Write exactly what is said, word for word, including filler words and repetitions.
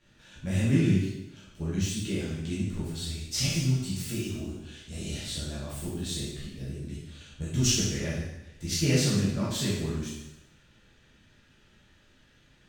Men han ville ikke. Bror Lysten gav ham igen på og sagde, tag det nu dit fæhoved. Ja, ja, så lad mig få det, sagde Peter endelig. Men du skal bære det. Det skal jeg som nok, sagde Bror Lysten.